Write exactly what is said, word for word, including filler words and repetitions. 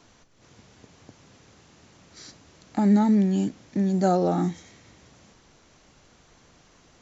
она мне не дала